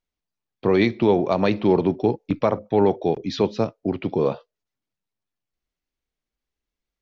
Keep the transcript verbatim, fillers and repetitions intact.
Proiektu hau amaitu orduko, ipar poloko izotza urtuko da.